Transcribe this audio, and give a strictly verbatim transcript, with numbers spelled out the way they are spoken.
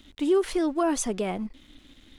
Do you feel worse again?